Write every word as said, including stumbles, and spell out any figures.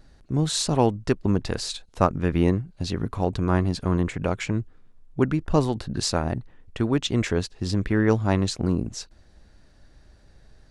most subtle diplomatist, thought Vivian, as he recalled to mind his own introduction, would be puzzled to decide to which interest His Imperial Highness leans.